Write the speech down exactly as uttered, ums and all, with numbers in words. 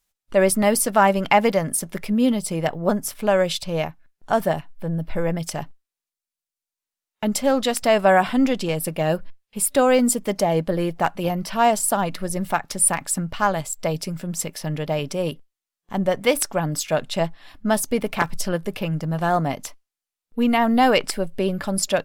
There is no surviving evidence of the community that once flourished here, other than the perimeter. Until just over a hundred years ago, historians of the day believed that the entire site was in fact a Saxon palace dating from six hundred A D, and that this grand structure must be the capital of the Kingdom of Elmet. We now know it to have been constructed